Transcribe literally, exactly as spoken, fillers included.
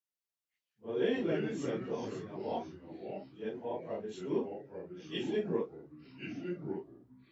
Malay Language Center of Singapore, Lianhua Primary School, Evelyn Road.